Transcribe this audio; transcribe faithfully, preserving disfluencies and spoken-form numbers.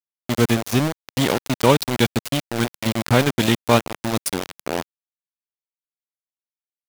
Über den Sinn wie auch die Deutung der Vertiefungen liegen keine belegbaren Informationen vor.